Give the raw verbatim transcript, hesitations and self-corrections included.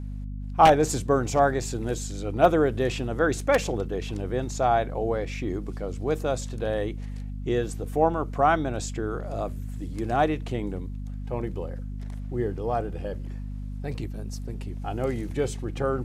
Hi, this is Bern Sargis, and this is another edition, a very special edition of Inside O S U, because with us today is the former Prime Minister of the United Kingdom, Tony Blair. We are delighted to have you. Thank you, Vince. Thank you. I know you've just returned